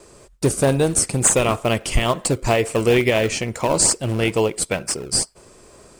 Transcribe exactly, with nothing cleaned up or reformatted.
Defendants can set up an account to pay for litigation costs and legal expenses.